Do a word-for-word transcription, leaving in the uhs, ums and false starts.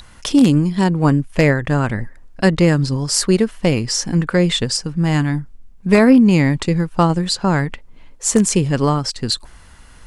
King had one fair daughter, a damsel sweet of face and gracious of manner, very near to her father's heart, since he had lost his